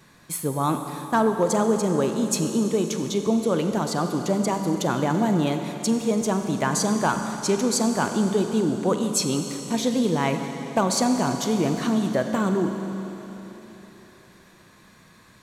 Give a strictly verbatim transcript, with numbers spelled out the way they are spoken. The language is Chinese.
死亡。大陆国家卫健委疫情应对处置工作领导小组专家组长梁万年今天将抵达香港，协助香港应对第五波疫情。他是历来到香港支援抗疫的大陆